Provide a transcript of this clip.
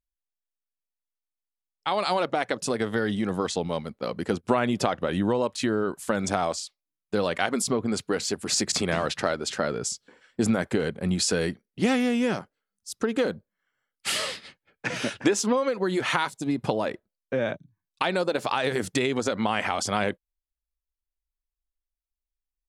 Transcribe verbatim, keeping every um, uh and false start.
I want I want to back up to like a very universal moment though, because Brian, you talked about it. You roll up to your friend's house. They're like, I've been smoking this brisket for sixteen hours. Try this, try this. Isn't that good? And you say, yeah, yeah, yeah. It's pretty good. This moment where you have to be polite. Yeah. I know that if I if Dave was at my house and I